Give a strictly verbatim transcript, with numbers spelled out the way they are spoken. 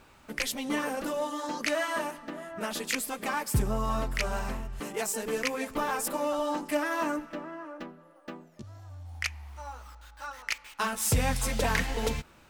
Кажешь, меня долго, наши чувства как стекла, я соберу их по осколкам. От всех тебя